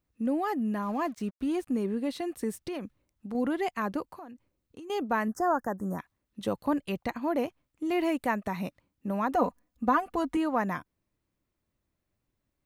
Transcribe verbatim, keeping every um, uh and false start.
ᱱᱚᱶᱟ ᱱᱟᱶᱟ ᱡᱤ P S navigation system ᱵᱩᱨᱩ ᱨᱮ ᱟᱫᱚᱜ ᱠᱷᱚᱱ ᱤᱧᱮ ᱵᱟᱧᱪᱟᱣ ᱟᱠᱟᱫᱤᱧᱟᱹ ᱡᱚᱠᱷᱚᱱ ᱮᱴᱟᱜ ᱦᱚᱲᱮ ᱞᱟᱹᱲᱦᱟᱹᱭ ᱠᱟᱱ ᱛᱟᱦᱮᱸᱫ ᱾ ᱱᱚᱶᱟ ᱫᱚ ᱵᱟᱝ ᱯᱟᱹᱛᱭᱟᱹᱣ ᱟᱱᱟᱜ !